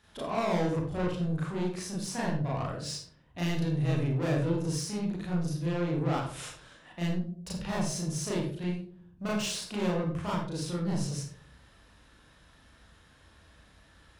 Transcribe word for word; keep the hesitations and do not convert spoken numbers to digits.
to all the Portland creeks have sandbars, and in heavy weather the sea becomes very rough, and to pass in safety, much skill and practice are necessary.